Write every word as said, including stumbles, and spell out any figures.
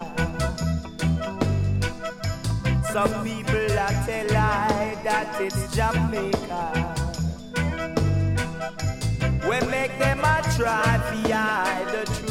Some people are tell I that it's Jamaica. We make them a try to hide the truth.